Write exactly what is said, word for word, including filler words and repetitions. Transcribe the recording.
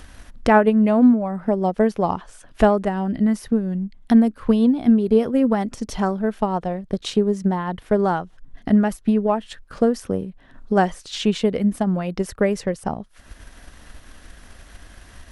Doubting no more her lover's loss, fell down in a swoon, and the queen immediately went to tell her father that she was mad for love, and must be watched closely, lest she should in some way disgrace herself.